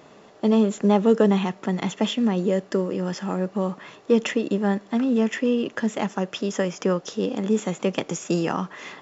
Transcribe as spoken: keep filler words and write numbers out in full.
and then it's never gonna happen especially my year two it was horrible year three even I mean year three cause F Y P so it's still okay at least I still get to see y'all